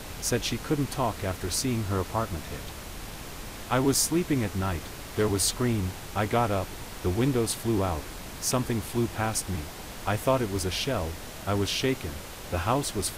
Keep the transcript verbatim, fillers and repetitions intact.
said she couldn't talk after seeing her apartment hit. I was sleeping at night, there was scream, I got up, the windows flew out, something flew past me, I thought it was a shell, I was shaken, the house was